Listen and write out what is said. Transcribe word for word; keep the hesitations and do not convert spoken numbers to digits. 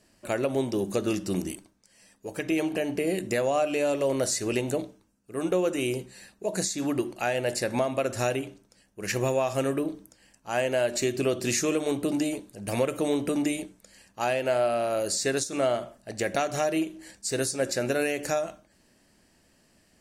కళ్ళ ముందు కదులుతుంది. ఒకటి ఏమిటంటే దేవాలయాల్లో ఉన్న శివలింగం, రెండవది ఒక శివుడు, ఆయన చర్మాంబరధారి, వృషభవాహనుడు, ఆయన చేతిలో త్రిశూలం ఉంటుంది, ఢమరుకం ఉంటుంది, ఆయన శిరస్సున జటాధారి, శిరస్సున చంద్రరేఖ,